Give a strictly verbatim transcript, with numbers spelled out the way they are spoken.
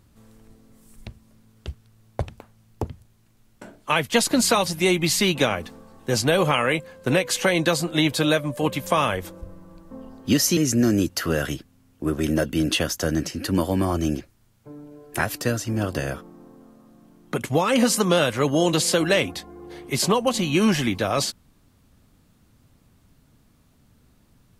I've just consulted the A B C guide. There's no hurry. The next train doesn't leave till eleven forty-five. You see, there's no need to hurry. We will not be in Churston until tomorrow morning, after the murder. But why has the murderer warned us so late? It's not what he usually does.